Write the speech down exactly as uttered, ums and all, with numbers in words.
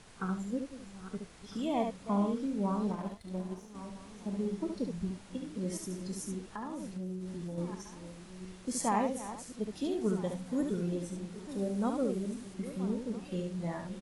As it is, if he had only one life left, it would be interesting to see how he was. Besides, the king would have good reason to acknowledge him if he came down.